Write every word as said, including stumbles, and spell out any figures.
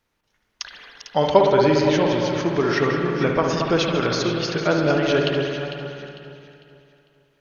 Entre autres exigences de ce football jaune, la participation de la soliste Anne-Marie Jacquet.